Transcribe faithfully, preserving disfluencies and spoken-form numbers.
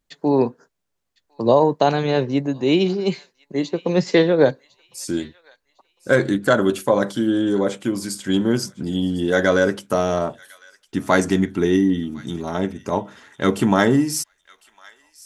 Tipo, o LoL tá na minha vida desde, desde que eu comecei a jogar. Sim. É, e, cara, eu vou te falar que eu acho que os streamers e a galera que tá, que faz gameplay em live e tal, é o que mais